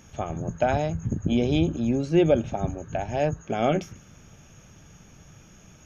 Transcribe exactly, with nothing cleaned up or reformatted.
form होता है, यही यूजेबल फॉर्म होता है प्लांट्स